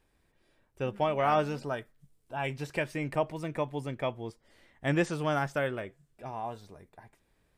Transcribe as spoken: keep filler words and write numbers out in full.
To the point where I was just like, I just kept seeing couples and couples and couples. And this is when I started like, oh, I was just like, I,